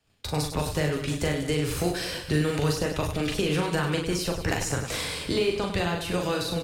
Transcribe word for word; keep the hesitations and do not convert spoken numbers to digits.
Transportés à l'hôpital d'Elfaux, de nombreux sapeurs-pompiers et gendarmes étaient sur place. Les températures sont